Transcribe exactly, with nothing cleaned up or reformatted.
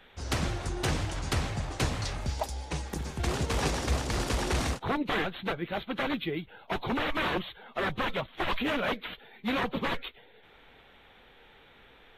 Come down to Nevic Hospitality, or come out my house, and I'll break your fucking legs, you little prick!